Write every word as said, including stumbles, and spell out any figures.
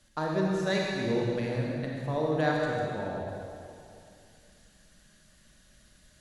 Ivan thanked the old man and followed after the ball.